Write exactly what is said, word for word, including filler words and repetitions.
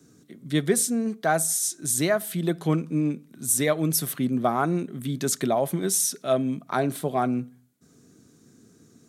Wir wissen, dass sehr viele Kunden sehr unzufrieden waren, wie das gelaufen ist. Ähm, allen voran